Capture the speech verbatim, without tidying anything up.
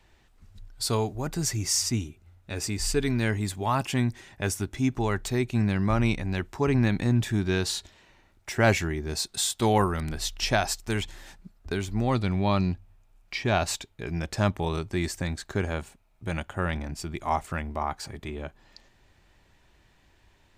So what does he see? As he's sitting there, he's watching as the people are taking their money and they're putting them into this treasury, this storeroom, this chest. There's there's more than one chest in the temple that these things could have been occurring in, so the offering box idea.